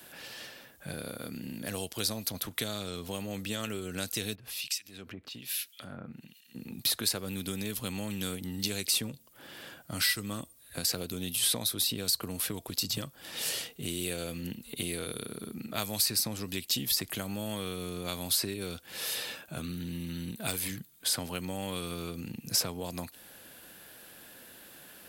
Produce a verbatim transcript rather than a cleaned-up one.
Euh, elle représente en tout cas euh, vraiment bien le, l'intérêt de fixer des objectifs, euh, puisque ça va nous donner vraiment une, une direction, un chemin. Ça va donner du sens aussi à ce que l'on fait au quotidien. Et, euh, et euh, avancer sans objectif, c'est clairement euh, avancer euh, euh, à vue, sans vraiment euh, savoir dans